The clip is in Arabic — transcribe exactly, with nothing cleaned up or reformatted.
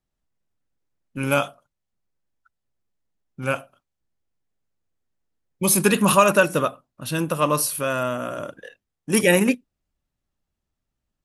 لا. لا. بص انت ليك محاولة تالتة بقى عشان انت خلاص ف ليك يعني ليك